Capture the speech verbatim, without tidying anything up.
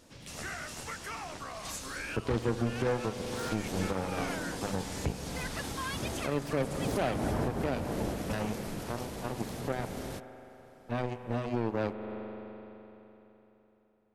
But there's a rebuilding usually going on. And it's like, right, okay. Now you, how do you scrap? Now, now you're like,